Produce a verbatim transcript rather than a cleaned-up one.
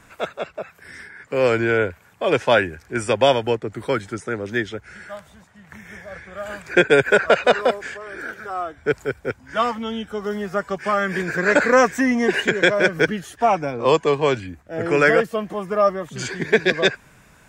O nie, ale fajnie. Jest zabawa, bo o to tu chodzi, to jest najważniejsze. Dla wszystkich widzów Artura. Arturo, powiem ci tak. Dawno nikogo nie zakopałem, więc rekreacyjnie przyjechałem w beach paddle. O to chodzi. Kolega... Jason pozdrawia wszystkich widzów.